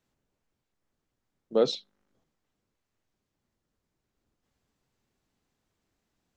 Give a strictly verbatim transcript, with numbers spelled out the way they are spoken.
بس